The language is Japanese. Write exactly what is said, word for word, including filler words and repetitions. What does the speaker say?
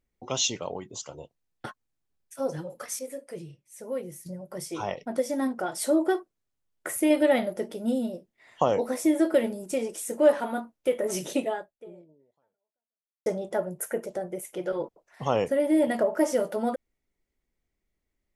お菓子が多いですかね。あ、そうだ、お菓子作り。すごいですね、お菓子。はい。私なんか、小学生ぐらいの時に、はい。お菓子作りに一時期すごいハマってた時期があって、一緒に多分作ってたんですけど、はい。それでなんかお菓子を友